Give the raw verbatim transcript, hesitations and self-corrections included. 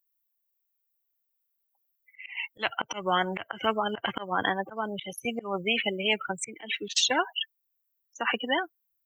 لأ طبعًا، لأ طبعًا، لأ طبعًا، أنا طبعًا مش هاسيب الوظيفة اللي هي بخمسين ألف في الشهر، صح كده؟